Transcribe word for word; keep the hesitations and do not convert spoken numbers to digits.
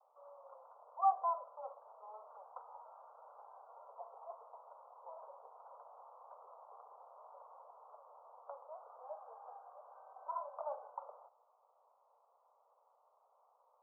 What about a book?